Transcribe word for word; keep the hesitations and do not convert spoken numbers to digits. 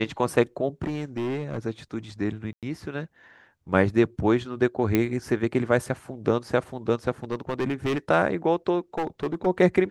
a gente consegue compreender as atitudes dele no início, né? Mas depois, no decorrer, você vê que ele vai se afundando, se afundando, se afundando. Quando ele vê, ele tá igual to- co- todo e qualquer